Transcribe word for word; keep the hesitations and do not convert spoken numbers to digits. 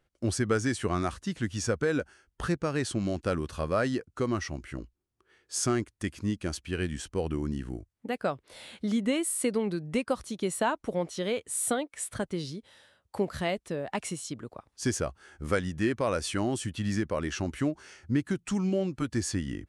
On s'est basé sur un article qui s'appelle « Préparer son mental au travail comme un champion ». Cinq techniques inspirées du sport de haut niveau. D'accord. L'idée, c'est donc de décortiquer ça pour en tirer cinq stratégies concrètes, accessibles, quoi. C'est ça. Validées par la science, utilisées par les champions, mais que tout le monde peut essayer.